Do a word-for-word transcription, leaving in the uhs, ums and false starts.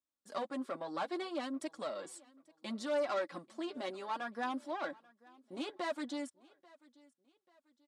is open from eleven a m to close. Enjoy our complete menu on our ground floor. Need beverages?